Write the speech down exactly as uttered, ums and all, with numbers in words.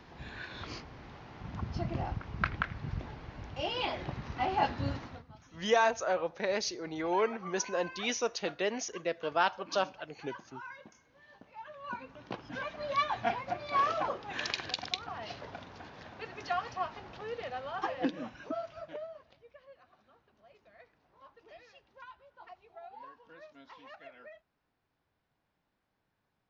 Check it out. And I have boots from Wir als Europäische Union müssen an dieser Tendenz in der Privatwirtschaft anknüpfen. Check me out! Check me out! With the pajama top included, I love it. Look, look, look! You got it. I love the blazer. I love the boot. She brought me the. Have you rode before? Christmas, she's got her.